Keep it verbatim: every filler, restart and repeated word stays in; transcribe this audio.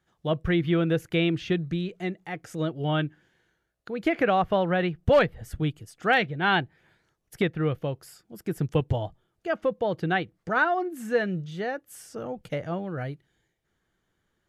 Love previewing this game. Should be an excellent one. Can we kick it off already? Boy, this week is dragging on. Let's get through it, folks. Let's get some football. We got football tonight. Browns and Jets. Okay, all right.